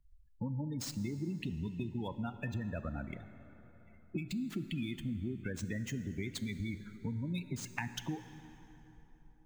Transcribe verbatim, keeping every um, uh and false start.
उन्होंने स्लेवरी के मुद्दे को अपना एजेंडा बना लिया। अठारह सौ अट्ठावन में हुए प्रेसिडेंशियल डिबेट्स में भी उन्होंने इस एक्ट को